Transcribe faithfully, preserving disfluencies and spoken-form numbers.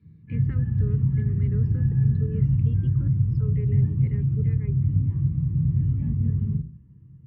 Es autor de numerosos estudios críticos sobre la literatura gallega.